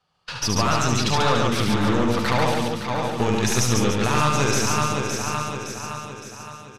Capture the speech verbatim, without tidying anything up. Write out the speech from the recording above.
so wahnsinnig teuer und für Millionen verkauft und ist das nur eine Blase? Ist das